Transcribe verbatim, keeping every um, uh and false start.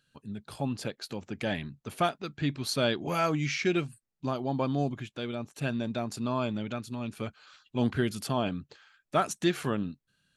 in the context of the game. The fact that people say, well, you should have like won by more because they were down to ten, then down to nine, they were down to nine for long periods of time. That's different